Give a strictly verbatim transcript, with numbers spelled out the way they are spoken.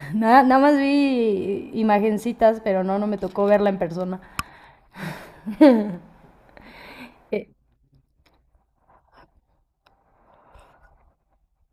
Nada, nada más vi imagencitas, pero no, no me tocó verla en persona. Eh,